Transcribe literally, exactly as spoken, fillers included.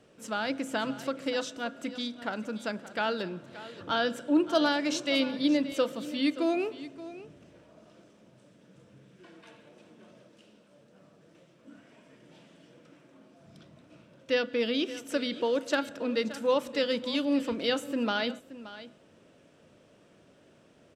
zwei Gesamtverkehrsstrategie Kanton Sankt Gallen. Als Unterlage stehen Ihnen zur Verfügung der Bericht sowie Botschaft und Entwurf der Regierung vom ersten Mai